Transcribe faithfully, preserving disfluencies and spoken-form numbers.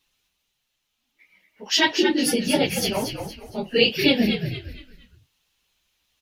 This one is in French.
Pour chacune de ces directions, on peut écrire une.